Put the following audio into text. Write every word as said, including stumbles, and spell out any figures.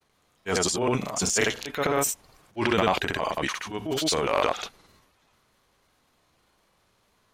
Der Sohn eines Elektrikers wurde nach dem Abitur Berufssoldat.